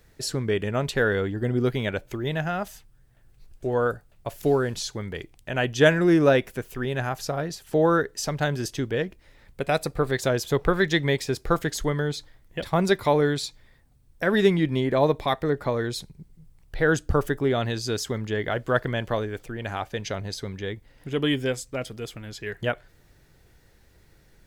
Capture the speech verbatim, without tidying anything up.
swim bait in Ontario, you're going to be looking at a three and a half or a four inch swim bait. And I generally like the three and a half size. Four sometimes is too big, but that's a perfect size. So Perfect Jig makes this perfect swimmers, yep. tons of colors, everything you'd need, all the popular colors, pairs perfectly on his uh, swim jig. I'd recommend probably the three and a half inch on his swim jig. Which I believe this, that's what this one is here. Yep.